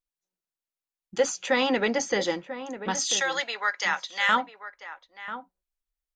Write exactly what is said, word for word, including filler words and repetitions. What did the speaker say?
This train of indecision must surely be worked out now.